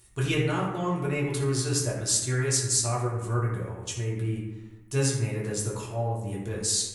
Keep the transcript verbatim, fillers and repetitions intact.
But he had not long been able to resist that mysterious and sovereign vertigo which may be designated as the call of the abyss.